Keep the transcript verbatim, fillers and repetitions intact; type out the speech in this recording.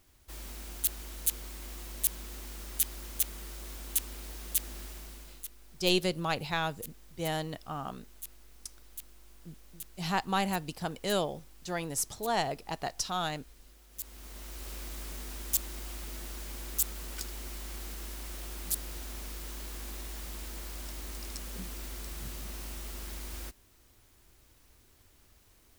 David might have been, um, ha- might have become ill during this plague at that time.